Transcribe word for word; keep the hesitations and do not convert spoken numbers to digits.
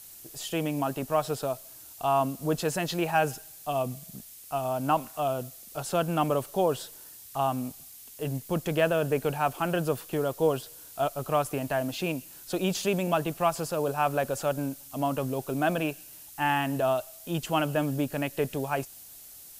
streaming multiprocessor, um, which essentially has a, a, num a, a certain number of cores. Um, in put together, they could have hundreds of CUDA cores uh, across the entire machine. So each streaming multiprocessor will have like a certain amount of local memory, and uh, each one of them will be connected to high